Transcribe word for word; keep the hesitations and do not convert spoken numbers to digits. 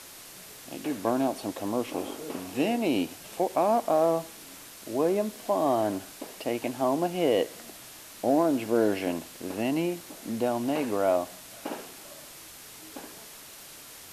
I do burn out some commercials. Vinny, for uh-oh. William Fun taking home a hit. Orange version. Vinny Del Negro.